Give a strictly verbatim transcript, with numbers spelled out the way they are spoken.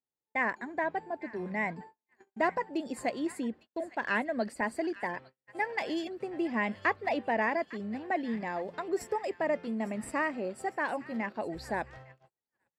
Ta ang dapat matutunan. Dapat ding isaisip kung paano magsasalita nang naiintindihan at naipararating ng malinaw ang gustong iparating na mensahe sa taong kinakausap.